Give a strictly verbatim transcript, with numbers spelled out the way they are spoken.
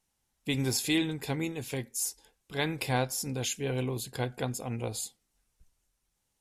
Wegen des fehlenden Kamineffekts brennen Kerzen in der Schwerelosigkeit ganz anders.